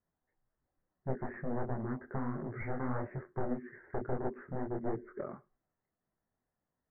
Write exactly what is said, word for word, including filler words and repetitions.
Zaśmiała matka wżerała się w policzki swego rocznego dziecka.